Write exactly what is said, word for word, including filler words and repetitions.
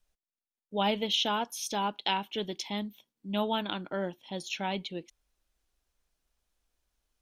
Why the shots stopped after the tenth, no one on Earth has tried to explain.